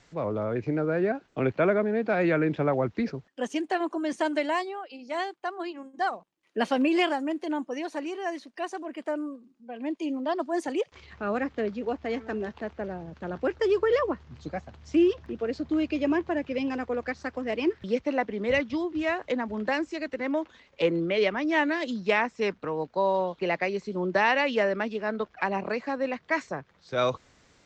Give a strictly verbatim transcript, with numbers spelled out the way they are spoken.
O la vecina de allá, donde está la camioneta, ella le entra el agua al piso. Recién estamos comenzando el año y ya estamos inundados. Las familias realmente no han podido salir de su casa porque están realmente inundadas, no pueden salir. Ahora hasta llegó hasta allá, hasta, hasta, hasta, la, hasta la puerta llegó el agua. ¿En su casa? Sí, y por eso tuve que llamar para que vengan a colocar sacos de arena. Y esta es la primera lluvia en abundancia que tenemos en media mañana y ya se provocó que la calle se inundara y además llegando a las rejas de las casas. O sea,